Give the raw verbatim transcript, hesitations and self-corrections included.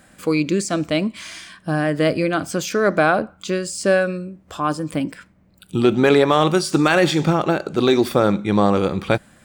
before you do something uh, that you're not so sure about, just um, pause and think. Ludmila Yamalova, the managing partner at the legal firm Yamalova and Pless.